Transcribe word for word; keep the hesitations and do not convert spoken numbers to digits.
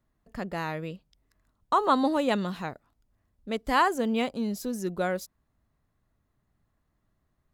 kagare. Ɔma mo ho yɛ me har. Metaa dze noa nsu dze guare so.